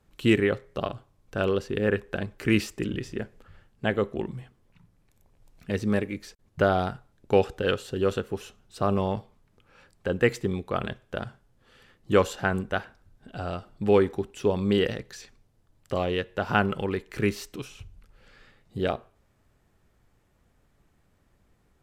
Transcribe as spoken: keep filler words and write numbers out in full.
kirjoittaa tällaisia erittäin kristillisiä näkökulmia. Esimerkiksi tämä kohta, jossa Josefus sanoo tämän tekstin mukaan, että jos häntä ää, voi kutsua mieheksi, tai että hän oli Kristus. Ja